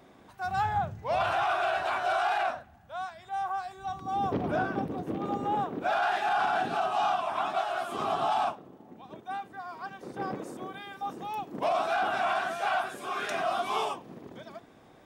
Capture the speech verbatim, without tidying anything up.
تحت راية ولا تحت راية لا إله إلا الله محمد رسول الله لا إله إلا الله محمد رسول الله وأدافع عن الشعب السوري المظلوم وأدافع عن الشعب السوري المظلوم